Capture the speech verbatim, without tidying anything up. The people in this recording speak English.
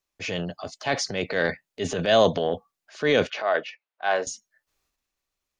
version of TextMaker is available free of charge as